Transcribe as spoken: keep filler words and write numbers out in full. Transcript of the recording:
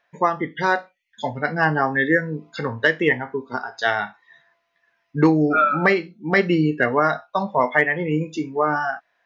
ความผิดพลาดของพนักงานเราในเรื่องขนมใต้เตียงครับลูกค้าอาจจะดูไม่ไม่ดีแต่ว่าต้องขออภัยในที่นี้จริงๆว่า